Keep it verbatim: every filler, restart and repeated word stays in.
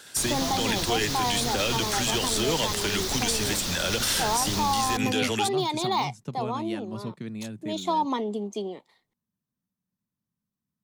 C'est dans les toilettes du stade plusieurs heures après le coup de sifflet final. C'est une dizaine d'agents de เนี่ยนี่แหละแต่ว่าหนูไม่ชอบมันจริงๆอ่ะ